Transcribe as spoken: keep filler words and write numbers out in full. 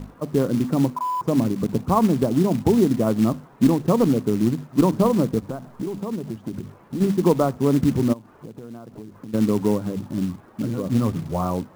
out there and become a somebody. But the problem is that we don't bully the guys enough. We don't tell them that they're losers. We don't tell them that they're fat. We don't tell them that they're stupid. You need to go back to letting people know that they're inadequate, and then they'll go ahead and mess you know, up. You know what's wild?